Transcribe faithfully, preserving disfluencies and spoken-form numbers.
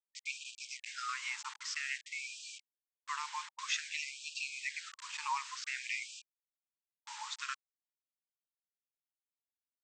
हाँ, ये समस्या रहती है। थोड़ा बहुत क्वेश्चन की लैंग्वेज चेंज लेकिन क्वेश्चन ऑलमोस्ट सेम रहेगी। तो उस तरह